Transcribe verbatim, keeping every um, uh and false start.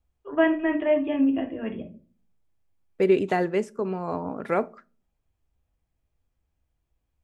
van a entrar ya en mi categoría. Pero, y tal vez como rock.